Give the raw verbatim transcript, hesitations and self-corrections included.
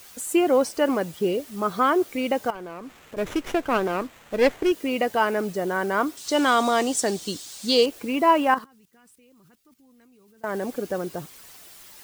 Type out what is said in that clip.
अस्य रोस्टर् मध्ये महान् क्रीडकानां, प्रशिक्षकाणां, रेफ्री क्रीडकानां जनानां च नामानि सन्ति, ये क्रीडायाः विकासे महत्त्वपूर्णं योगदानं कृतवन्तः।